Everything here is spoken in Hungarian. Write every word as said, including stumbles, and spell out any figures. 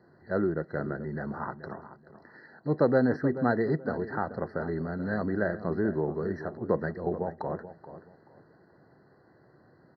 Előre kell menni, nem hátra. Nota bene Schmidt már éppen, hogy hátrafelé menne, ami lehetne az ő dolga is, hát oda megy, ahova akar.